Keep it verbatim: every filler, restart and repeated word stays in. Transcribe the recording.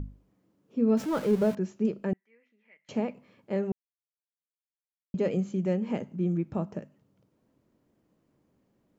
He was not able to sleep until he had checked and a major incident had been reported.